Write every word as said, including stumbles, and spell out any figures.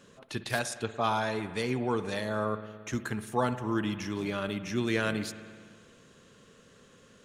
to testify. They were there to confront Rudy Giuliani. Giuliani's